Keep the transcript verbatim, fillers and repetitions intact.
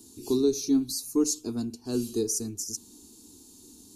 The Colosseum's first event held there since.